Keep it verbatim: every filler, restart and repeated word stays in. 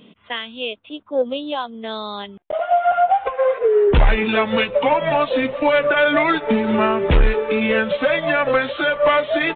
สาเหตุที่กูไม่ยอมนอน Báilame como si fuera la última vez y enséñame ese pasito